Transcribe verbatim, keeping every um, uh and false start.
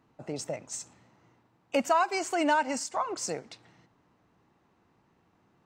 these things. It's obviously not his strong suit.